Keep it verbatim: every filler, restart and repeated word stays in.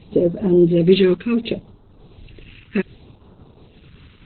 and uh, visual culture.